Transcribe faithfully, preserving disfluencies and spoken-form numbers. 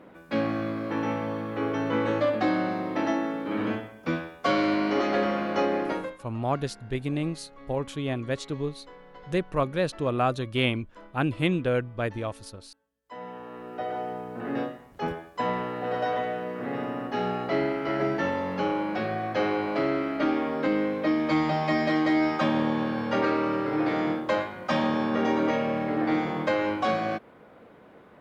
From modest beginnings, poultry and vegetables, they progressed to a larger game unhindered by the officers.